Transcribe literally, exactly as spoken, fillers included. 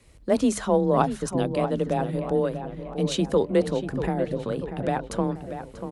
Letty's whole life was now gathered about her boy, and she thought little, comparatively, about Tom.